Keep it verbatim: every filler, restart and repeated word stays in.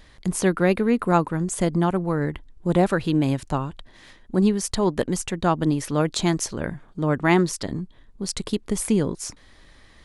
and Sir Gregory Grogram said not a word, whatever he may have thought, when he was told that Mister Daubeny's Lord Chancellor, Lord Ramsden, was to keep the seals.